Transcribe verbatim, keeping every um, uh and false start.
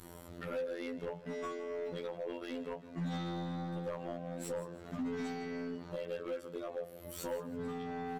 re de intro, digamos lo de intro, tocamos sol, en el verso digamos sol.